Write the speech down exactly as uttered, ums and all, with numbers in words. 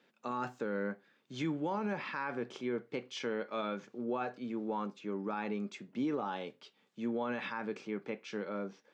author, you want to have a clear picture of what you want your writing to be like. You want to have a clear picture of